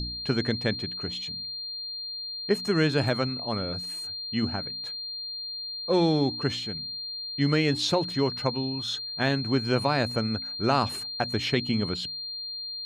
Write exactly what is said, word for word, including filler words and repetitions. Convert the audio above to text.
to the contented Christian. If there is a heaven on earth, you have it. O Christian, you may insult your troubles, and with Leviathan laugh at the shaking of a